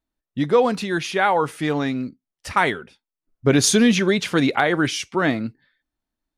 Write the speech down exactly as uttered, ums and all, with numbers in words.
You go into your shower feeling tired, but as soon as you reach for the Irish Spring,